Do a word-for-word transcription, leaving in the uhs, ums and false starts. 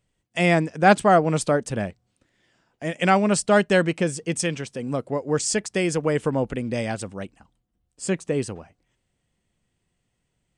And that's where I want to start today. And, and I want to start there because it's interesting. Look, we're, we're six days away from opening day as of right now. Six days away.